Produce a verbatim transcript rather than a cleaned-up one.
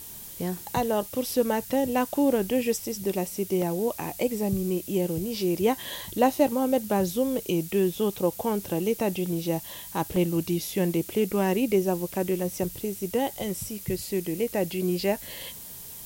Bien. Alors, pour ce matin, la Cour de justice de la CEDEAO a examiné hier au Nigeria l'affaire Mohamed Bazoum et deux autres contre l'État du Niger. Après l'audition des plaidoiries des avocats de l'ancien président ainsi que ceux de l'État du Niger,